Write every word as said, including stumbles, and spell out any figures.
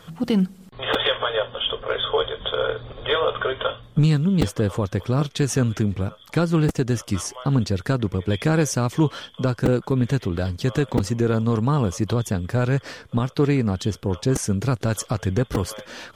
Putin. Mie nu mi este foarte clar ce se întâmplă. Cazul este deschis. Am încercat după plecare să aflu dacă comitetul de anchetă consideră normală situația în care martorii în acest proces sunt tratați atât de prost.